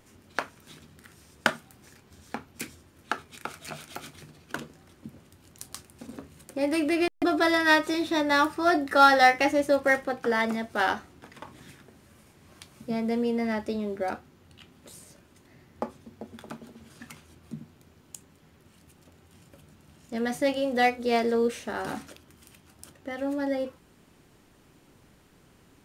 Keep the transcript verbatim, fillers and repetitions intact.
Dagdagan ba pala natin siya ng food color kasi super putla niya pa. Yan, dami na natin yung drops. Yan, mas naging dark yellow siya. Pero maliit.